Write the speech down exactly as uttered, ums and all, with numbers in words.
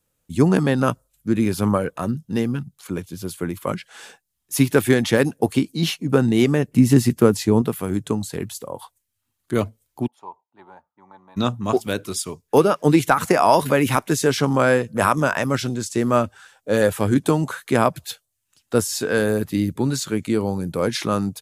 junge Männer, würde ich jetzt einmal annehmen, vielleicht ist das völlig falsch, sich dafür entscheiden, okay, ich übernehme diese Situation der Verhütung selbst auch. Ja, gut so, liebe jungen Männer, macht o- weiter so. Oder? Und ich dachte auch, weil ich habe das ja schon mal, wir haben ja einmal schon das Thema äh, Verhütung gehabt, dass äh, die Bundesregierung in Deutschland